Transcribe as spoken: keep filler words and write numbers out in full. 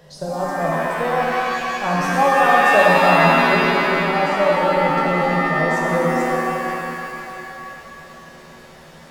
So that's my next there. Um, small amounts of um,